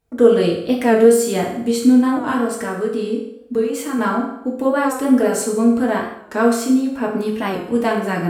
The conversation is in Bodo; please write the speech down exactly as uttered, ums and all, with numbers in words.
पुतुलै एकादशीया विष्णुनाव आरज गाबोदि बै सानाव उपवास दोनग्रा सुबुंफोरा गावसिनि पापनिफ्राय उदां जागोन।